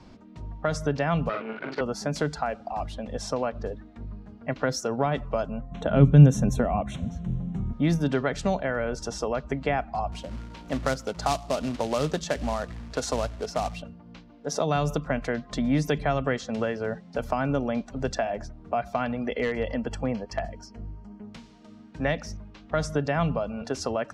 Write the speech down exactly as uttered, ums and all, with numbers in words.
Press the down button until the sensor type option is selected, and press the right button to open the sensor options. Use the directional arrows to select the gap option, and press the top button below the check mark to select this option. This allows the printer to use the calibration laser to find the length of the tags by finding the area in between the tags. Next, press the down button to select